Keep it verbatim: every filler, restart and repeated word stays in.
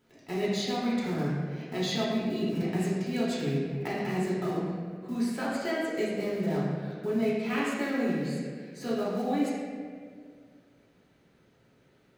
And it shall return, and shall be eaten as a teil tree, and as an oak, whose substance is in them, when they cast their leaves. So the Holy